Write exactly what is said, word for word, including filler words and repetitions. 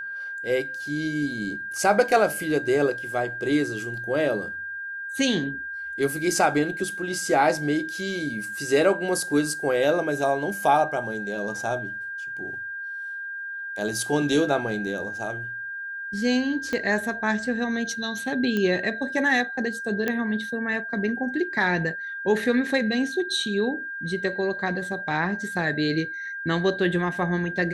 é que. Sabe aquela filha dela que vai presa junto com ela? Sim. Eu fiquei sabendo que os policiais meio que fizeram algumas coisas com ela, mas ela não fala pra mãe dela, sabe? Tipo, ela escondeu da mãe dela, sabe? Gente, essa parte eu realmente não sabia. É porque na época da ditadura realmente foi uma época bem complicada. O filme foi bem sutil de ter colocado essa parte, sabe? Ele não botou de uma forma muito